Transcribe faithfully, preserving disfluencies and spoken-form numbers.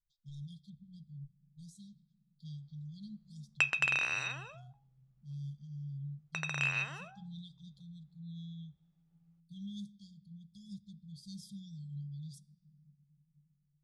además que es una pobreza que, que nos han impuesto. Eh, eh, también hay que ver cómo, cómo, esta, cómo todo este proceso de globalización